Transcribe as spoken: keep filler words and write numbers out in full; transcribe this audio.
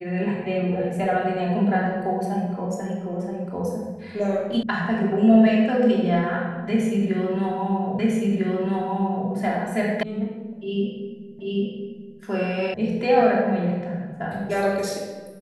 de las deudas y se la mantenían comprando cosas y cosas y cosas y cosas. Y hasta que hubo un momento que ella decidió no, decidió no, o sea, hacer y, y fue este ahora como ella está, ¿sabes? Claro que sí.